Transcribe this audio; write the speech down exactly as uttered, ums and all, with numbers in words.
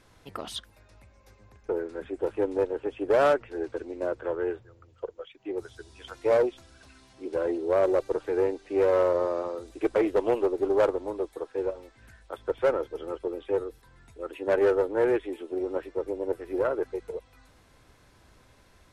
Una situación de necesidad que se determina a través de un informe positivo de servicios sociais e da igual a procedencia de que país do mundo, de que lugar do mundo procedan as persoas. As persoas poden ser originarias das neves e sufrir unha situación de necesidade, de feito